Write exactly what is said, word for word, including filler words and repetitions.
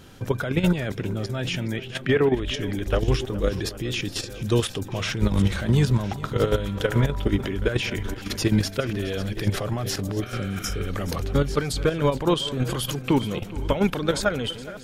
Поколения предназначены в первую очередь для того, чтобы обеспечить доступ машинным механизмам к интернету и передаче их в те места, где эта информация будет храниться и обрабатываться. Это принципиальный вопрос инфраструктурный. По-моему, парадоксальный.